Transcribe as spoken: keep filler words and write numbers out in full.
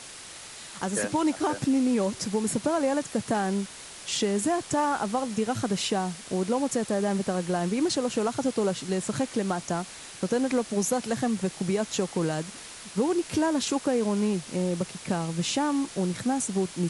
אז הסיפור נקרא פנימיות, והוא מספר על ילד קטן, שזה עתה עבר דירה חדשה, הוא עוד לא מוצא את הידיים ואת הרגליים, ואמא שלו שולחת אותו לשחק למטה, נותנת לו פרוסת לחם וקוביית שוקולד, והוא נקלע לשוק העירוני אה, בכיכר, ושם הוא נכנס והוא